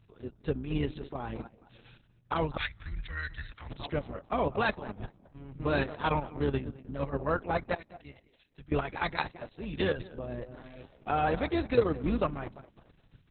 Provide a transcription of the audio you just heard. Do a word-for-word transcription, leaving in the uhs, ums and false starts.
it, to me, it's just like I was like rooting for her just on the strength of her. Oh, black woman, mm-hmm. but I don't really know her work like that to be like I got to see this. But uh, if it gets good reviews, I might